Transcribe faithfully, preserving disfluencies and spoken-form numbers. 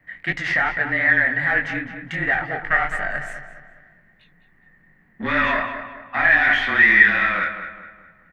get to shop in there, and how did you do that whole process? Well, I actually uh,